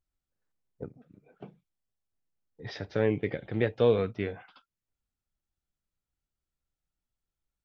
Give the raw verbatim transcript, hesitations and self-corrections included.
Exactamente, ca- cambia todo, tío.